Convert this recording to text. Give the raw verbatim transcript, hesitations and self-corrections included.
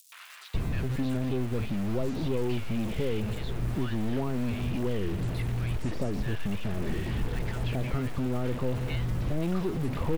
Remember that the White Rose U K is one way to fight this insanity. That comes from the article, End the